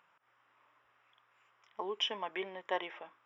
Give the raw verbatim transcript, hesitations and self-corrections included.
лучшие мобильные тарифы